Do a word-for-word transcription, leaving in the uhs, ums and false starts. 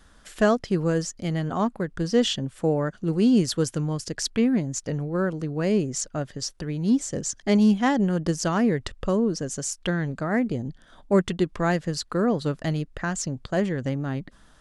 felt he was in an awkward position, for Louise was the most experienced in worldly ways of his three nieces, and he had no desire to pose as a stern guardian or to deprive his girls of any passing pleasure they might